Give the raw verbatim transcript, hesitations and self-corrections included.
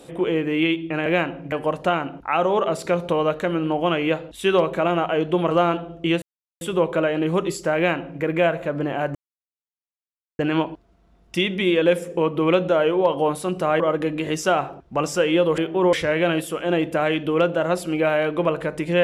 ku eedeeyay inagaan ay qortaan caruur askartooda ka mid noqonaya sidoo kalena ay dumardan iyo sidoo kale inay hor istaagaan gargaarka bini'aadanimo T B L F oo dawladda ay u aqoonsan tahay argagixisa balse iyadoo urur sheeganayso inay tahay dawladda rasmiga ah ee gobolka Tigray